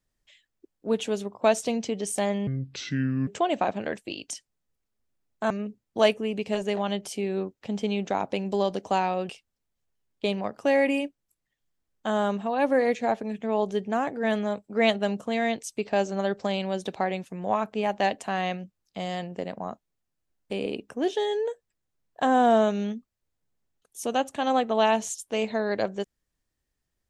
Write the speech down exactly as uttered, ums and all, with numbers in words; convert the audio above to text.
which was requesting to descend to twenty-five hundred feet. Um, likely because they wanted to continue dropping below the cloud, gain more clarity. Um, however, air traffic control did not grant them, grant them clearance because another plane was departing from Milwaukee at that time, and they didn't want a collision. Um, so that's kind of like the last they heard of this.